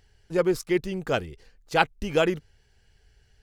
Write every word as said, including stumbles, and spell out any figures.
যাবে স্কেটিং কারে, চারটি গাড়ির